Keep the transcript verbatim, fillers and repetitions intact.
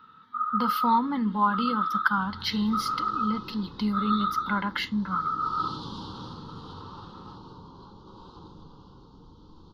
The form and body of the car changed little during its production run.